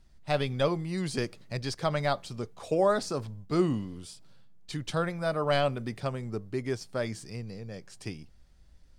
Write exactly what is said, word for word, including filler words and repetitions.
having no music and just coming out to the chorus of boos to turning that around and becoming the biggest face in N X T.